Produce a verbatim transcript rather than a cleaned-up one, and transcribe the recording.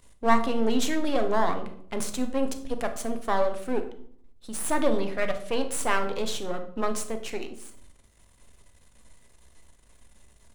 Walking leisurely along and stooping to pick up some fallen fruit, he suddenly heard a faint sound issue amongst the trees.